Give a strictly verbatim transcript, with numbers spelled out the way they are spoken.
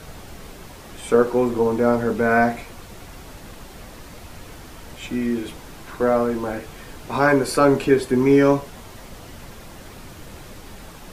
Circles going down her back. She's probably my behind the sun-kissed Emil.